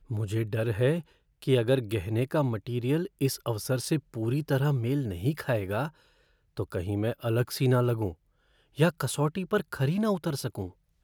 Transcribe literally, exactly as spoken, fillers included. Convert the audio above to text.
मुझे डर है कि अगर गहने का मटीरियल इस अवसर से पूरी तरह मेल नहीं खाएगा तो कहीं मैं अलग सी न लगूँ या कसौटी पर खरी न उतर सकूँ।